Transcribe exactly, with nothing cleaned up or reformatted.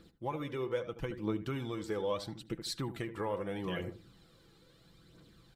What do we do about the people who do lose their licence but still keep driving anyway? Yeah.